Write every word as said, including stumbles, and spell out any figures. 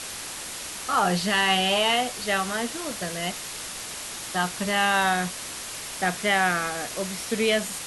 Ó, já é, já é uma ajuda, né? Dá pra, dá pra obstruir as